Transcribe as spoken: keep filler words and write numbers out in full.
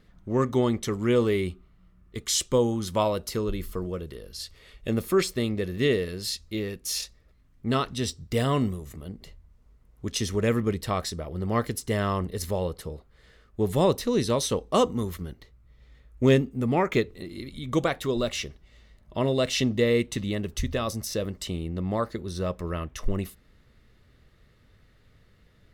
we're going to really expose volatility for what it is. And the first thing that it is, it's not just down movement, which is what everybody talks about. When the market's down, it's volatile. Well, volatility is also up movement. When the market, you go back to election. On election day to the end of two thousand seventeen, the market was up around twenty.